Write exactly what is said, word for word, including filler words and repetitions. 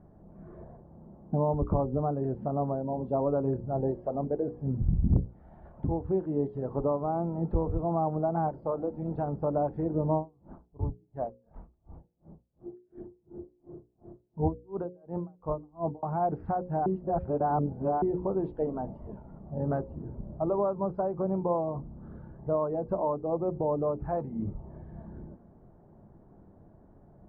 امام کاظم علیه السلام و امام جواد علیه السلام برسیم. توفیقیه که خداوند این توفیق رو معمولا هر ساله تو این چند سال اخیر به ما روزی کرد. حضور در این مکانها با هر سطح هیچ دفعه رمزی خودش قیمتیه قیمتیه حالا باید ما سعی کنیم با رعایت آداب بالاتری